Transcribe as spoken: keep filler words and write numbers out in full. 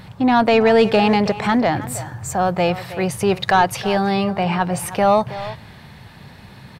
you know, they really gain independence. So they've received God's healing, they have a skill